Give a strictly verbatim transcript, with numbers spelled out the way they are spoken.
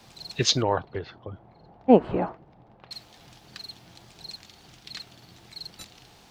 It's north, basically. Thank you.